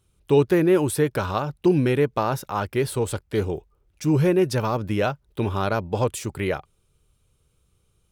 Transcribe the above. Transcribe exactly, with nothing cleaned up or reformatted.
तोते ने उसे कहा तुम मेरे पास आके सो सकते हो। चूहे ने जवाब दिया तुम्हारा बहुत शुक्रिया।